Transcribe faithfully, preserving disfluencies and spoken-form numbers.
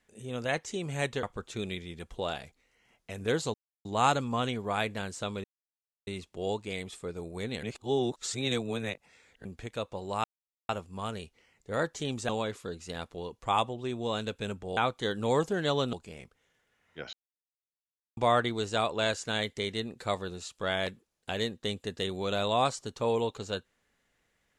you know, that team had their opportunity to play. And there's a lot of money riding on some of these bowl games for the winner. Oh, seeing it win it and pick up a lot, lot of money. There are teams, Illinois, for example, probably will end up in a bowl out there. Northern Illinois game. Yes. Lombardi was out last night. They didn't cover the spread. I didn't think that they would. I lost the total because I